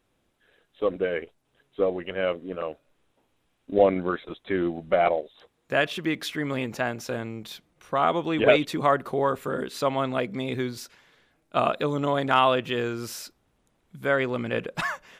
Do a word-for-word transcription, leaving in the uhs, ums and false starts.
someday, so we can have, you know, one versus two battles. That should be extremely intense and probably yes. way too hardcore for someone like me whose uh, Illinois knowledge is very limited.